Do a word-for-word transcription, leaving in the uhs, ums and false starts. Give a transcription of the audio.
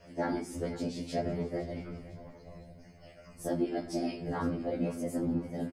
Zamiast dziesięć सभी बच्चे ग्रामीण परिवेश से संबंधित